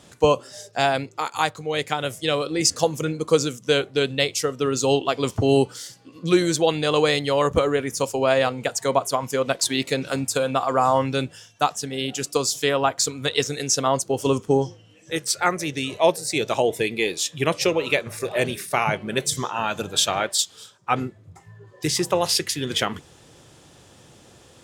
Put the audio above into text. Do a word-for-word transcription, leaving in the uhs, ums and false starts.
But um, I, I come away kind of, you know, at least confident because of the, the nature of the result. Like Liverpool lose one nil away in Europe at a really tough away and get to go back to Anfield next week and, and turn that around. And that to me just does feel like something that isn't insurmountable for Liverpool. It's, Andy, the oddity of the whole thing is you're not sure what you're getting for any five minutes from either of the sides. And this is the last sixteen of the Champions